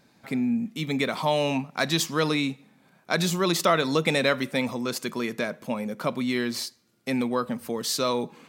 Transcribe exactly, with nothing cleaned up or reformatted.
I can even get a home. I just really, I just really started looking at everything holistically at that point, a couple years in the working force. So